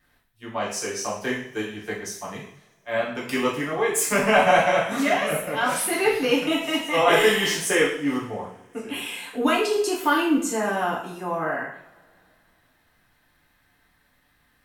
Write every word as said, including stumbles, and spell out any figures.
you might say something that you think is funny, and the guillotine awaits. Yes, absolutely. So I think you should say it even more. When did you find uh, your